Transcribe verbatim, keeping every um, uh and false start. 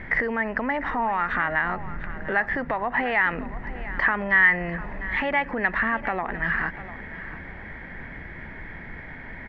คือมันก็ไม่พอค่ะแล้วแล้วคือปอก็พยายามทำงานให้ได้คุณภาพตลอดนะคะ